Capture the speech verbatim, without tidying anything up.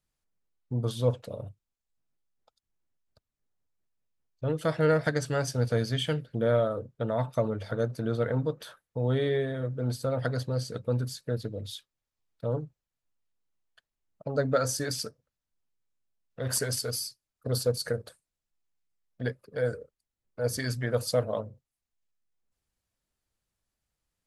بالظبط اه. تمام، فاحنا نعمل حاجة اسمها سيناتيزيشن، اللي هي بنعقم الحاجات اليوزر انبوت، وبنستخدم حاجة اسمها كوانتيتي سكيورتي بوليسي. تمام. عندك بقى السي اس اكس اس اس كروس سايت سكريبت. سي اس بي ده اختصارها اه.